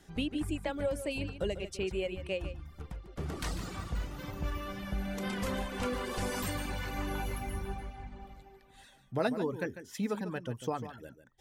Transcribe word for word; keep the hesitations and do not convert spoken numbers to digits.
BBC தமிழோசையில் உலக செய்தி அறிக்கை. வழங்குவோர்கள் சீவகன் மற்றும் சுவாமிநாதன்.